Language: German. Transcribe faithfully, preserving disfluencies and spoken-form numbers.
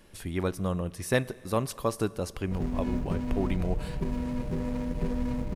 für jeweils neunundneunzig Cent. Sonst kostet das Premium-Abo bei Podimo